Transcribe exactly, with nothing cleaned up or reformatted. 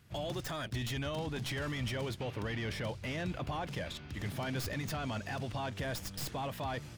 all the time. Did you know that Jeremy and Joe is both a radio show and a podcast? You can find us anytime on Apple Podcasts, Spotify,